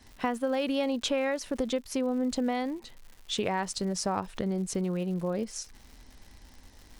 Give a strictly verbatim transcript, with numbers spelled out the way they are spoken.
"Has the lady any chairs for the gypsy woman to mend?" she asked in a soft and insinuating voice.